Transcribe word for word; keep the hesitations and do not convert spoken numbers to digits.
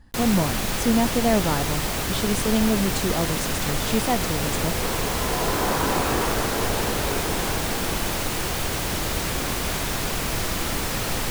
One morning, soon after their arrival, as she was sitting with her two elder sisters, she said to Elizabeth,